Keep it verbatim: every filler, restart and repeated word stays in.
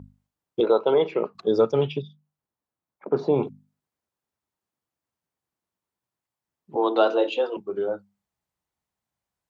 Exatamente, ó, exatamente isso. Tipo assim, O do atletismo, tá ligado?